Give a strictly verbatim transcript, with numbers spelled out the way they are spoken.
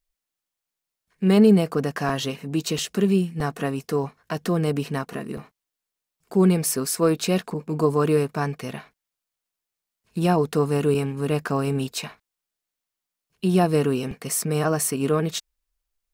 Meni neko da kaže, bit ćeš prvi, napravi to, a to ne bih napravio. Kunem se u svoju ćerku, govorio je Pantera. Ja u to verujem, rekao je Mića. I ja verujem te, smejala se ironično.